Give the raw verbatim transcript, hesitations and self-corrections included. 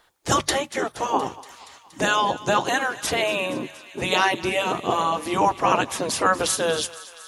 they'll take your thought. They'll, they'll entertain the idea of your products and services